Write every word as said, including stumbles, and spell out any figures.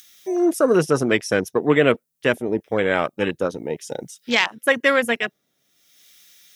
mm, some of this doesn't make sense, but we're going to definitely point out that it doesn't make sense. Yeah. It's like there was like a